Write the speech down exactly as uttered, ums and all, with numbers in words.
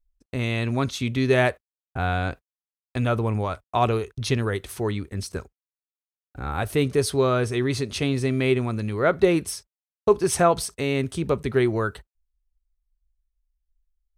And once you do that, uh, another one will auto-generate for you instantly. Uh, I think this was a recent change they made in one of the newer updates. Hope this helps, and keep up the great work.